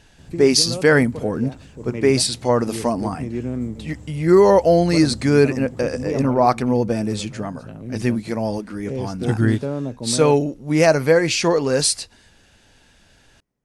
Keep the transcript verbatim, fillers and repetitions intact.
Base is very important, but bass is part of the front line. You're only as good in a, in a rock and roll band as your drummer. I think we can all agree upon that. Agreed. So we had a very short list.